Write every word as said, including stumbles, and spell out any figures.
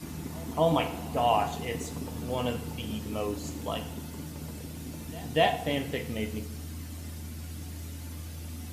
Oh my gosh, it's one of the most, like, that fanfic made me